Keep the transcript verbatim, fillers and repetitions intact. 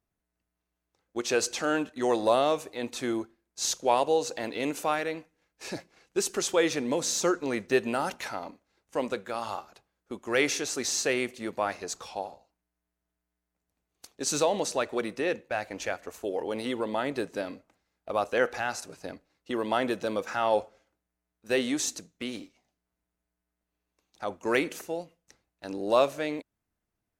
which has turned your love into squabbles and infighting, this persuasion most certainly did not come from the God who graciously saved you by his call. This is almost like what he did back in chapter four when he reminded them about their past with him. He reminded them of how they used to be, how grateful and loving